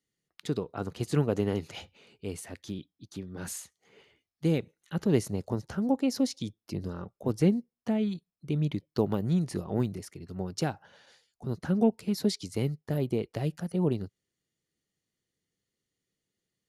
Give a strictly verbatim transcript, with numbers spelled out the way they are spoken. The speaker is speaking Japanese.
ちょっとあの結論が出ないので、えー、先行きます。で、あとですね、この単語系組織っていうのは、こう全体で見ると、まあ、人数は多いんですけれども、じゃあ、この単語系組織全体で大カテゴリーの